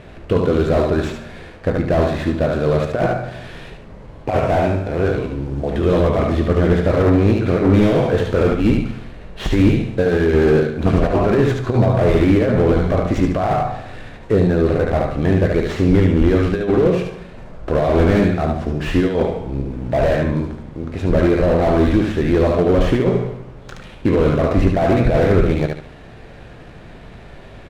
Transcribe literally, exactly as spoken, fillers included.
totes les altres capitals i ciutats de l'Estat. Per tant, el motiu de la participació en aquesta reunió és per dir si nosaltres, com a paeria, volem participar en el repartiment d'aquests cinc mil milions d'euros, probablement en funció, barem que semblaria raonable i just seria la població, i volem participar-hi encara que no tinguem.